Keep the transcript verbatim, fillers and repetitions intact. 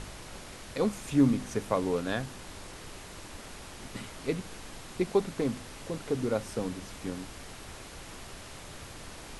É um filme que você falou, né? Ele tem quanto tempo? Quanto que é a duração desse filme?